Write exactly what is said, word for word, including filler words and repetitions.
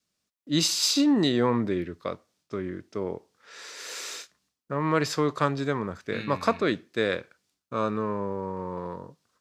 一心に読んでいるかというとあんまりそういう感じでもなくて、まあかといってあのー